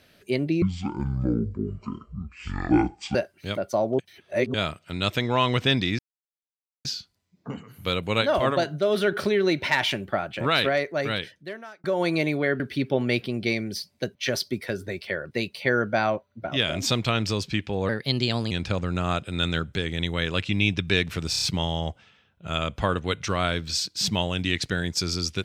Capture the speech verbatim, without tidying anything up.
Indies and mobile games. That's it. Yep. That's all we'll do. Yeah, and nothing wrong with indies. But what I no, part but of, those are clearly passion projects, right? Right? Like right. They're not going anywhere to people making games that just because they care. They care about, about yeah, them. And sometimes those people are indie only until they're not, and then they're big anyway. Like you need the big for the small. Uh, part of what drives small indie experiences is that